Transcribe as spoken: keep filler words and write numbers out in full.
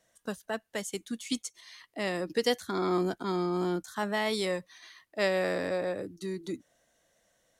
peuvent pas passer tout de suite euh, peut-être un, un travail euh, de, de